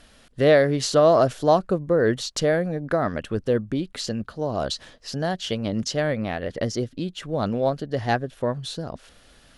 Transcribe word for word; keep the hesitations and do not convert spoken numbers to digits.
There he saw a flock of birds tearing a garment with their beaks and claws, snatching and tearing at it as if each one wanted to have it for himself.